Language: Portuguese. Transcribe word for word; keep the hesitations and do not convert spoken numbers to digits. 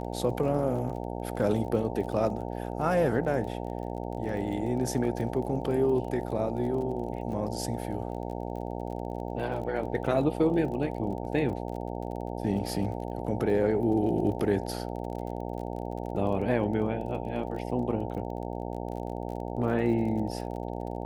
só pra ficar limpando o teclado. Ah, é verdade. E aí, nesse meio tempo, eu comprei o teclado e o mouse sem fio. Ah, o teclado foi o mesmo, né? Que eu tenho? Sim, sim. Eu comprei o, o preto. Da hora. É, o meu é, é a versão branca. Mas...